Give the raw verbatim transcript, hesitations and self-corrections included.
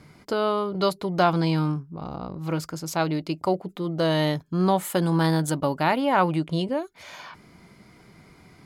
доста отдавна имам а, връзка с аудиото и колкото да е нов феноменът за България, аудиокнига,